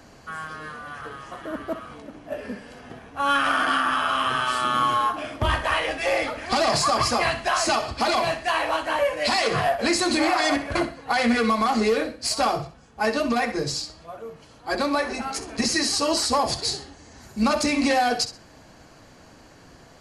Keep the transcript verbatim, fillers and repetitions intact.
Hello, stop, stop, stop, hello. Hey, listen to me, I am, I am here, mama, here. Stop. I don't like this. I don't like it. This is so soft. Nothing yet.